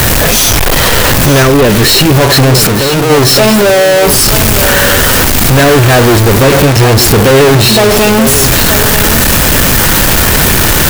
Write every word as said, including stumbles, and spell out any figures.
Now we have the Seahawks against the Bengals. Bengals. Now we have is the Vikings against the Bears. Vikings.